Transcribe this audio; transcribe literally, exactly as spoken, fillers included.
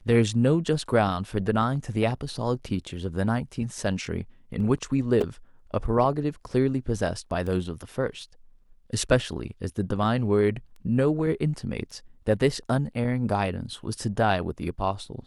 There is no just ground for denying to the apostolic teachers of the nineteenth century in which we live a prerogative clearly possessed by those of the first, especially as the divine word nowhere intimates that this unerring guidance was to die with the apostles.